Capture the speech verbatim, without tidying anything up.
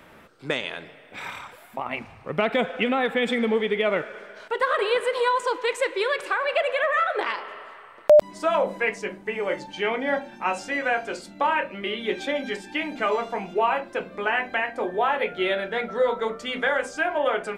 Man. Fine. Rebecca, you and I are finishing the movie together. But Donnie, isn't he also Fix-It Felix? How are we gonna get around that? So, Fix-It Felix Junior, I see that to spot me, you changed your skin color from white to black back to white again, and then grew a goatee very similar to